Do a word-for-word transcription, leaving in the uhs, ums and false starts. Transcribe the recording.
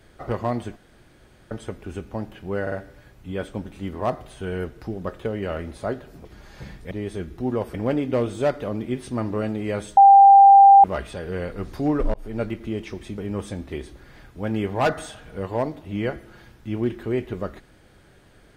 Perhaps the up to the point where he has completely wrapped the poor bacteria inside. It is a pool of, and when he does that on its membrane, he has device, a, a pool of N A D P H oxyinosyntase. When he wraps around here, he will create a vacuum.